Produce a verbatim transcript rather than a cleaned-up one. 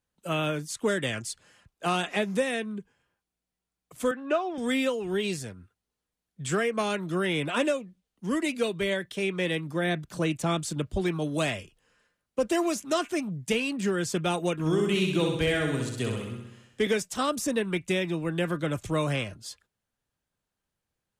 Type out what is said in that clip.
uh, square dance. Uh, and then, for no real reason, Draymond Green, I know Rudy Gobert came in and grabbed Klay Thompson to pull him away, but there was nothing dangerous about what Rudy Gobert was doing because Thompson and McDaniel were never going to throw hands.